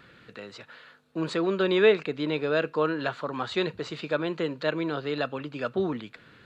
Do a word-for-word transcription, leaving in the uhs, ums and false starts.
competencia. Un segundo nivel que tiene que ver con la formación específicamente en términos de la política pública.